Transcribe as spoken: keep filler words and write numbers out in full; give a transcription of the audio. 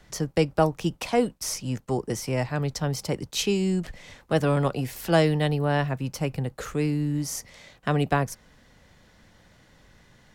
to the big bulky coats you've bought this year. How many times you take the tube, whether or not you've flown anywhere, have you taken a cruise, how many bags